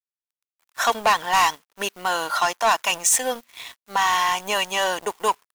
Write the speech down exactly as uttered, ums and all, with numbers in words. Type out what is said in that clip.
Không bảng lảng, mịt mờ khói tỏa cành sương, mà nhờ nhờ đục đục